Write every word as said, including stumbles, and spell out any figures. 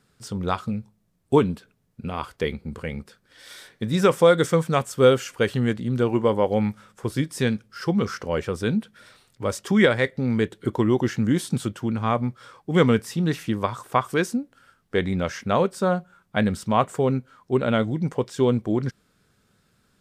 zum Lachen und Nachdenken bringt. In dieser Folge fünf nach zwölf sprechen wir mit ihm darüber, warum Forsythien Schummelsträucher sind, was Thuja-Hecken mit ökologischen Wüsten zu tun haben und wir haben mit ziemlich viel Fachwissen, Berliner Schnauze, einem Smartphone und einer guten Portion Boden